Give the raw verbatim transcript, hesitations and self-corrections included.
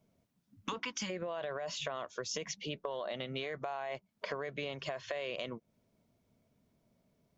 Book a table at a restaurant for six people in a nearby Caribbean cafe in